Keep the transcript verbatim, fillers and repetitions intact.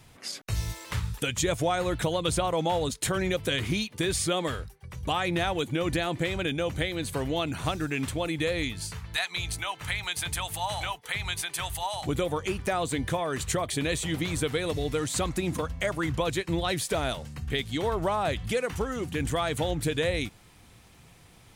The Jeff Weiler Columbus Auto Mall is turning up the heat this summer. Buy now with no down payment and no payments for one hundred twenty days. That means no payments until fall. No payments until fall. With over eight thousand cars, trucks, and S U Vs available, there's something for every budget and lifestyle. Pick your ride, get approved, and drive home today.